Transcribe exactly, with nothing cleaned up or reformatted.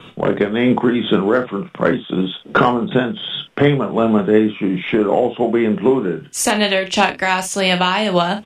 like an increase in reference prices, common sense payment limitations should also be included. Senator Chuck Grassley of Iowa